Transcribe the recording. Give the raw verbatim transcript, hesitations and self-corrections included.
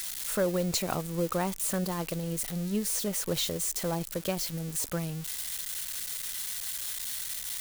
for a winter of regrets and agonies and useless wishes till I forget him in the spring.